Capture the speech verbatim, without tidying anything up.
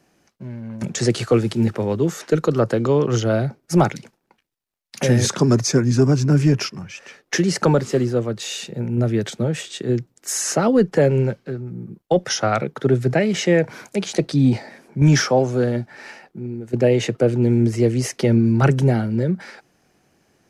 czy z jakichkolwiek innych powodów, tylko dlatego, że zmarli. Czyli skomercjalizować na wieczność. Czyli skomercjalizować na wieczność. Cały ten obszar, który wydaje się jakiś taki niszowy, wydaje się pewnym zjawiskiem marginalnym,